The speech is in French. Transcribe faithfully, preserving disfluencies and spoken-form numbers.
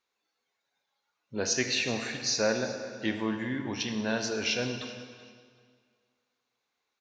La section futsal évolue au gymnase Jeanne Trouin.